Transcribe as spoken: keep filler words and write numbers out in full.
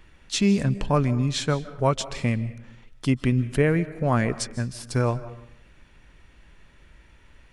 Chi and Polynesia watched him, keeping very quiet and still.